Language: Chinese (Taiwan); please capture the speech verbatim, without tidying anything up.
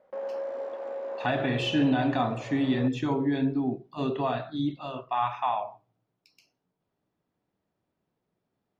台北市南港区研究院路二段一二八号